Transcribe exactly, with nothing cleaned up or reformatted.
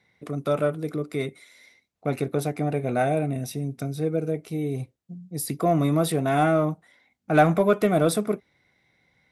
de pronto ahorrar de lo que cualquier cosa que me regalaran y así. Entonces, es verdad que estoy como muy emocionado. A la vez un poco temeroso